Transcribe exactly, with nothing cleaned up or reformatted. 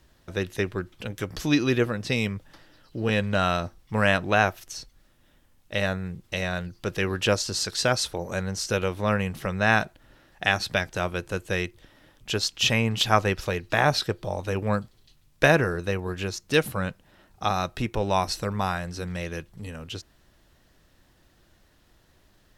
They they were a completely different team when uh, Morant left, and and but they were just as successful. And instead of learning from that aspect of it, that they just changed how they played basketball. They weren't better; they were just different. Uh, people lost their minds and made it, you know, just.